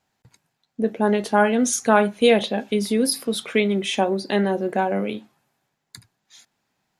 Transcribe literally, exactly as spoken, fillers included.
The planetarium's Sky Theatre is used for screening shows and as a gallery.